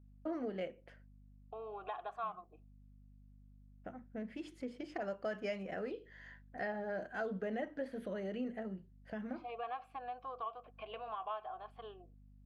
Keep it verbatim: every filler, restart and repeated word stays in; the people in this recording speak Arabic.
أم ولاد. اوه لا ده صعب دي. صح، مفيش مفيش علاقات يعني قوي. آه، او بنات بس صغيرين قوي، مش فاهمة. هيبقى نفس ان انتوا تقعدوا تتكلموا مع بعض او نفس ال...